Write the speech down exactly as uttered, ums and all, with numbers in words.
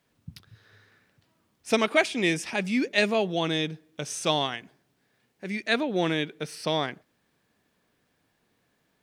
So my question is, have you ever wanted a sign? Have you ever wanted a sign?